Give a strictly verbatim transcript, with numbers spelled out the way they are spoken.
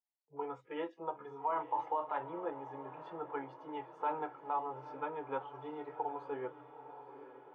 Мы настоятельно призываем посла Танина незамедлительно провести неофициальное пленарное заседание для обсуждения реформы Совета.